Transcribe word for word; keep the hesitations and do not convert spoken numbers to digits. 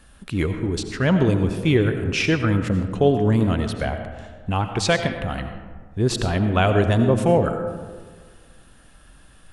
Gyo, who was trembling with fear and shivering from the cold rain on his back, knocked a second time, this time louder than before.